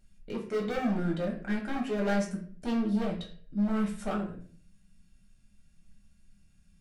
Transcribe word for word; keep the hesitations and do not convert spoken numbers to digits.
If they didn't murder, I can't realize the thing yet. My father.